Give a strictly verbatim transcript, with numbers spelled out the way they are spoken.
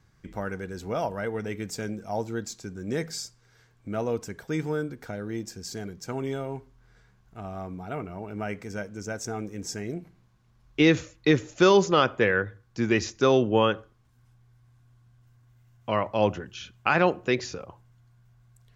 part of it as well, right? Where they could send Aldridge to the Knicks, Melo to Cleveland, Kyrie to San Antonio. Um, I don't know. Am I, is that, does that sound insane? If if Phil's not there, do they still want Aldridge? I don't think so.